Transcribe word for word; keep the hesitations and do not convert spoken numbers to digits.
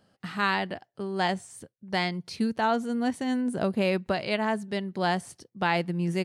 had less than two thousand listens. Okay. But it has been blessed by the music